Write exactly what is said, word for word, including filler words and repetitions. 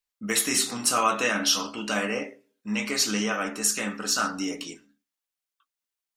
Beste hizkuntza batean sortuta ere, nekez lehia gaitezke enpresa handiekin.